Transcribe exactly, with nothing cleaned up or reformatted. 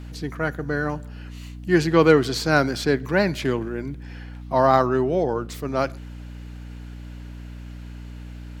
in Cracker Barrel. Years ago, there was a sign that said, "Grandchildren are our rewards for not..."